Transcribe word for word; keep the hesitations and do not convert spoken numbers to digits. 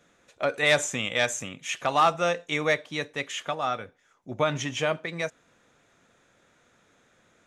Ah, É assim, é assim. Escalada, eu é que ia ter que escalar. O bungee jumping é